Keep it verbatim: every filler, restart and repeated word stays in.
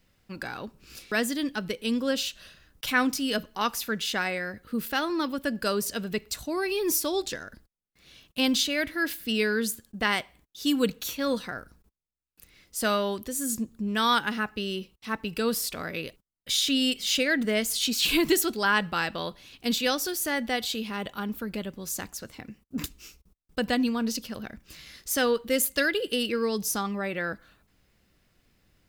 ago, resident of the English county of Oxfordshire, who fell in love with a ghost of a Victorian soldier and shared her fears that he would kill her. So this is not a happy, happy ghost story. She shared this, she shared this with Lad Bible, and she also said that she had unforgettable sex with him. But then he wanted to kill her. So this thirty-eight-year-old songwriter